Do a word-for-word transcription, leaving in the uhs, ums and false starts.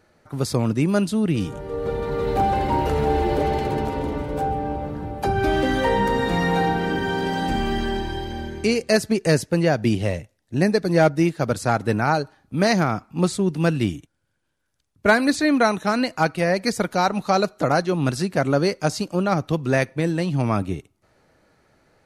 ਵਸਾਉਣ ਦੀ ਮਨਜ਼ੂਰੀ। ਇਹ S B S Punjabi ਹੈ। ਲਹਿੰਦੇ ਪੰਜਾਬ ਦੀ ਖਬਰਸਾਰ ਦੇ ਨਾਲ ਮੈਂ ਹਾਂ ਮਸੂਦ ਮੱਲੀ। ਪ੍ਰਾਈਮ ਮਿਨਿਸਟਰ ਇਮਰਾਨ ਖਾਨ ਨੇ ਆਖਿਆ ਹੈ ਕਿ ਸਰਕਾਰ ਮੁਖਾਲਫ ਧੜਾ ਜੋ ਮਰਜ਼ੀ ਕਰ ਲਵੇ, ਅਸੀਂ ਉਹਨਾਂ ਹੱਥੋਂ ਬਲੈਕਮੇਲ ਨਹੀਂ ਹੋਵਾਂਗੇ।